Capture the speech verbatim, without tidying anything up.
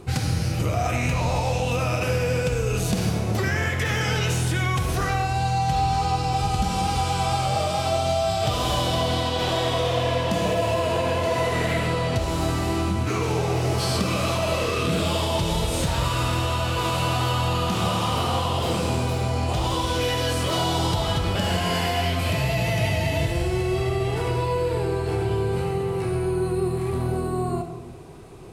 And all that is begins to no sound, no sound, only the slow